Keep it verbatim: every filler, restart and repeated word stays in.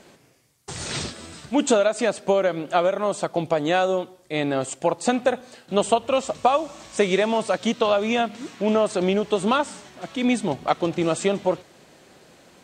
Muchas gracias por um, habernos acompañado en uh, SportsCenter. Nosotros, Pau, seguiremos aquí todavía unos minutos más, aquí mismo, a continuación, por